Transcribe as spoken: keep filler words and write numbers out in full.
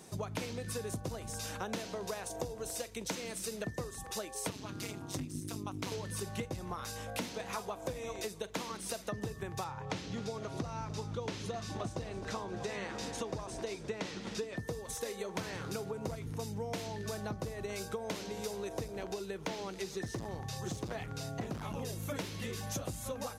I came into this place, I never asked for a second chance in the first place. So I gave chase to my thoughts of getting mine. Keep it how I feel is the concept I'm living by. You wanna fly, what goes up must then come down. So I'll stay down, therefore stay around. Knowing right from wrong when I'm dead and gone. The only thing that will live on is its song, respect. And I won't fake it just so I